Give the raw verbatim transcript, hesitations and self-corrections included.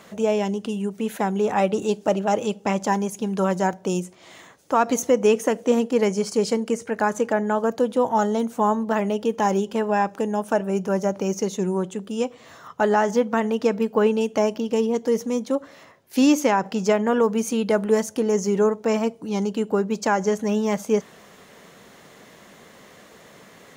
दिया, यानी कि यूपी फैमिली आईडी एक परिवार एक पहचान स्कीम दो हज़ार तेईस। तो आप इस पे देख सकते हैं कि रजिस्ट्रेशन किस प्रकार से करना होगा। तो जो ऑनलाइन फॉर्म भरने की तारीख है वह आपके नौ फरवरी दो हज़ार तेईस से शुरू हो चुकी है और लास्ट डेट भरने की अभी कोई नहीं तय की गई है। तो इसमें जो फीस है आपकी जनरल ओबीसी ईडब्ल्यूएस के लिए ज़ीरो रुपये है, यानी कि कोई भी चार्जेस नहीं है। S C